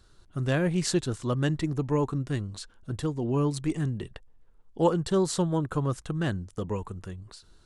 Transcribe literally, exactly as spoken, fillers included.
And there he sitteth lamenting the broken things, until the worlds be ended, or until someone cometh to mend the broken things.